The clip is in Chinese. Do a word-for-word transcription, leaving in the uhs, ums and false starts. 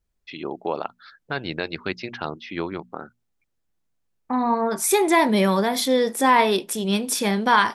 去游过了。那你呢？你会经常去游泳吗？嗯，现在没有，但是在几年前吧，